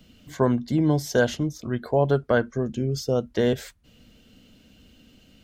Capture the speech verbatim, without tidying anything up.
From demo sessions recorded by producer Dave